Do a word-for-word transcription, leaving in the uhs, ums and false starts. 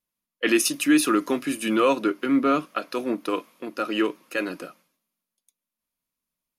Elle est située sur le campus du Nord de Humber à Toronto, Ontario, Canada.